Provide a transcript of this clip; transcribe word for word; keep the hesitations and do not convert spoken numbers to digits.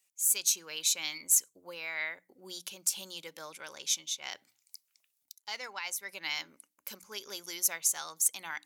situations where we continue to build relationship. Otherwise, we're going to completely lose ourselves in our